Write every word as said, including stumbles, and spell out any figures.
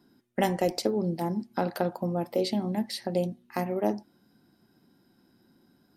Brancatge abundant, el que el converteix en un excel·lent arbre d'obra.